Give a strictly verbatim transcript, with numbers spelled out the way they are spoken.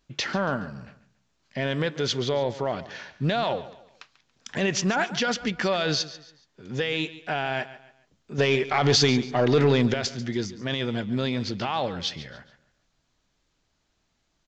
turn and admit this was all a fraud. No. And it's not just because they uh, they obviously are literally invested, because many of them have millions of dollars here.